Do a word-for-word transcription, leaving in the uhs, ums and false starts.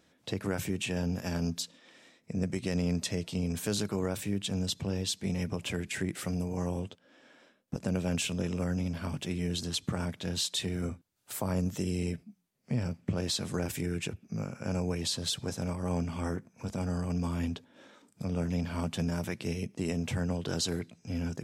take refuge in, and in the beginning taking physical refuge in this place, being able to retreat from the world, but then eventually learning how to use this practice to find the yeah, place of refuge, an oasis within our own heart, within our own mind, and learning how to navigate the internal desert, you know, the